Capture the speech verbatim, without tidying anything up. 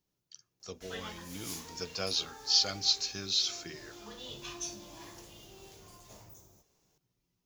The boy knew the desert sensed his fear.